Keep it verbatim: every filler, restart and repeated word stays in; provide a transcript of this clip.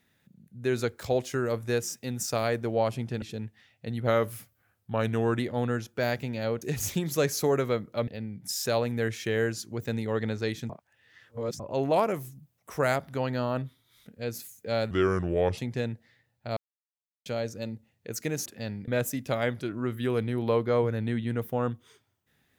there's a culture of this inside the Washington nation, and you have minority owners backing out. It seems like sort of a, a and selling their shares within the organization. A lot of crap going on as uh, there in Washington, uh, and it's gonna and messy time to reveal a new logo and a new uniform.